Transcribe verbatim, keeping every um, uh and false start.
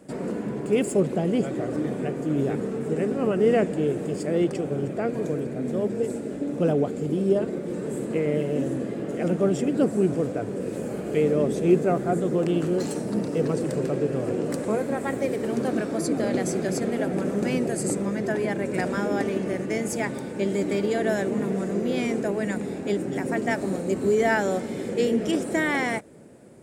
que fortalezcan la actividad, de la misma manera que, que se ha hecho con el tango, con el candombe, con la huasquería. Eh, el reconocimiento es muy importante, pero seguir trabajando con ellos es más importante todavía. Por otra parte, le pregunto a propósito de la situación de los monumentos. En su momento había reclamado a la Intendencia el deterioro de algunos monumentos, bueno, el, la falta como de cuidado. ¿En qué está